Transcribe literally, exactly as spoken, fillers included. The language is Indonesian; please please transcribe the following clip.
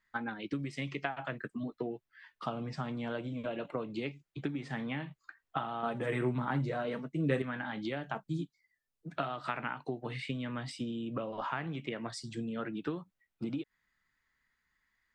Nah, itu biasanya kita akan ketemu tuh. Kalau misalnya lagi nggak ada project, itu biasanya uh, dari rumah aja. Yang penting dari mana aja, tapi uh, karena aku posisinya masih bawahan gitu ya, masih junior gitu, jadi